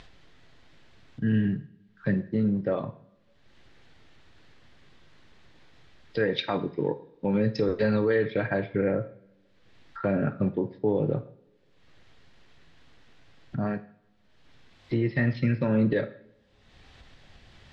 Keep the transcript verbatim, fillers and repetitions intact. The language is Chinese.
嗯，很近的，对，差不多。我们酒店的位置还是很很不错的。嗯，第一天轻松一点。